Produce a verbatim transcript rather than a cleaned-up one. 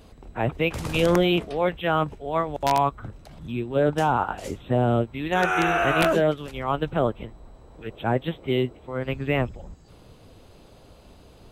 I think melee or jump or walk, you will die. So do not do any of those when you're on the Pelican, which I just did for an example.